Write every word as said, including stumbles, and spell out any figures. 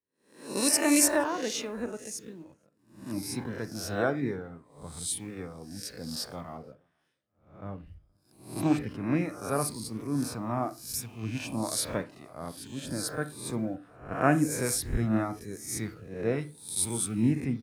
Луцька міська рада чи ЛГБТ-спільнота? Ну, в цій конкретній заяві агресує Луцька міська рада. Знову ж таки, ми зараз концентруємося на психологічному аспекті. А психологічний аспект в цьому питанні – це сприйняти цих людей, зрозуміти